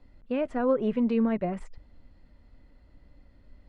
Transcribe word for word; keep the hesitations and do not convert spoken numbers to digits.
Yet I will even do my best.